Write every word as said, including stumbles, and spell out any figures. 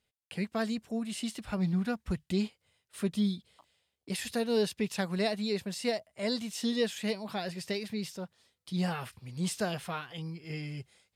kan vi ikke bare lige bruge de sidste par minutter på det? Fordi jeg synes, der er noget spektakulært i, at hvis man ser alle de tidligere socialdemokratiske statsministre, de har haft ministererfaring, øh,